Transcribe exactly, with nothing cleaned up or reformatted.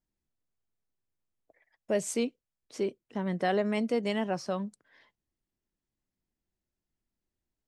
Pues sí, sí, lamentablemente tienes razón.